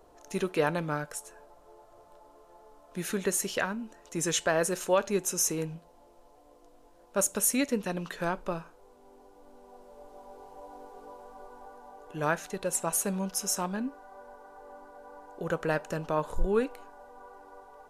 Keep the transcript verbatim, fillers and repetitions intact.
die du gerne magst. Wie fühlt es sich an, diese Speise vor dir zu sehen? Was passiert in deinem Körper? Läuft dir das Wasser im Mund zusammen? Oder bleibt dein Bauch ruhig?